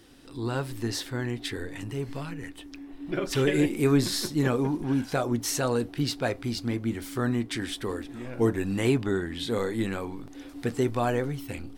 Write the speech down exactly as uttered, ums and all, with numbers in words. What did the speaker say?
loved this furniture, and they bought it. No so it, it was, you know, we thought we'd sell it piece by piece, maybe to furniture stores yeah. or to neighbors, or, you know, but they bought everything.